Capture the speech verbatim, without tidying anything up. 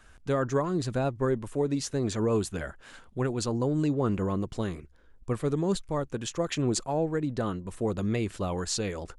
There are drawings of Avebury before these things arose there, when it was a lonely wonder on the plain, but for the most part the destruction was already done before the Mayflower sailed.